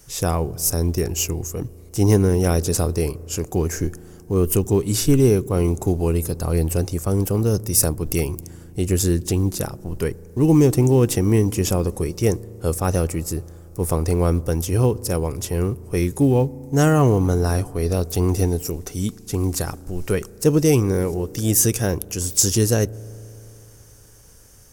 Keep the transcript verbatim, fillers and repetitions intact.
下午三点十五分。今天呢要来介绍的电影是过去我有做过一系列关于库伯利克导演专题放映中的第三部电影，也就是金甲部队。如果没有听过前面介绍的鬼店和发条橘子，不妨听完本集后再往前回顾哦。那让我们来回到今天的主题，金甲部队。这部电影呢，我第一次看就是直接在